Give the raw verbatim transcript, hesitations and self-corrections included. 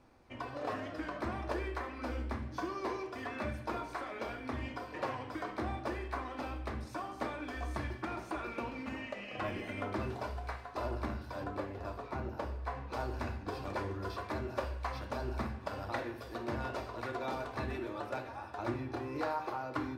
حبيبي يا حبيبي